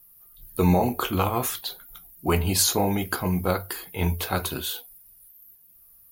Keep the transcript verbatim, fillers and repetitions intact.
The monk laughed when he saw me come back in tatters.